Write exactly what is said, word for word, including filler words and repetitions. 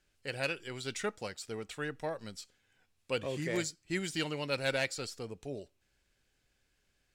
It had a, it was a triplex. There were three apartments, but okay. he was he was the only one that had access to the pool.